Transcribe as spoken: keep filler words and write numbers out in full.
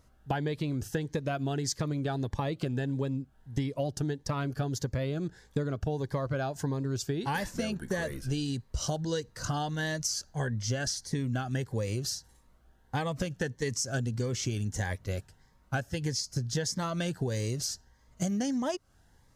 by making him think that that money's coming down the pike, and then when the ultimate time comes to pay him, they're going to pull the carpet out from under his feet? I think that, that the public comments are just to not make waves. I don't think that it's a negotiating tactic. I think it's to just not make waves, and they might